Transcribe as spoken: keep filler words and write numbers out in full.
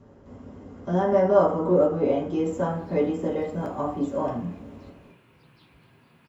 another member of her group agreed and gave some credit suggestion of his own